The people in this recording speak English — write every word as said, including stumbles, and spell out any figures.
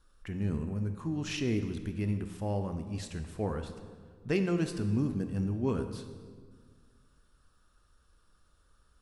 Afternoon, when the cool shade was beginning to fall on the eastern forest, they noticed a movement in the woods.